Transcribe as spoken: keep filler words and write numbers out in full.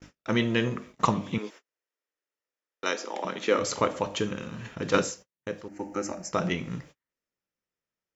I mean then coming like oh actually I was quite fortunate I just had to focus on studying